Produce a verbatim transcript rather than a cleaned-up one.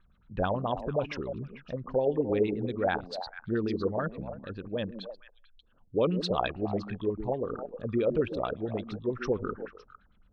down off the mushroom, and crawled away in the grass, merely remarking as it went, "One side will make you grow taller, and the other side will make you grow shorter."